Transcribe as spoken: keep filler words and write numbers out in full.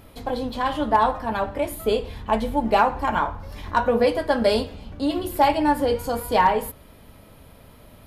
para a gente ajudar o canal a crescer, a divulgar o canal. Aproveita também e me segue nas redes sociais.